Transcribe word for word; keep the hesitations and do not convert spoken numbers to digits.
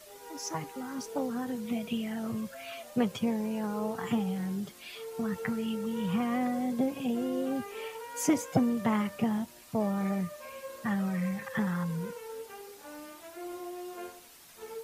I've lost a lot of video material, and luckily we had a system backup for our um,